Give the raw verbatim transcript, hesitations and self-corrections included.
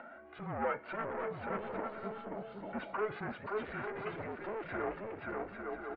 to the right to the right. This process process is detailed, detailed, detailed.